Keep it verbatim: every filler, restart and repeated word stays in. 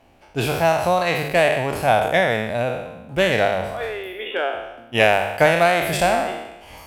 Dus we gaan gewoon even kijken hoe het gaat. Erwin, uh, ben je daar nog? Hoi, Misha. Ja, kan je mij even verstaan?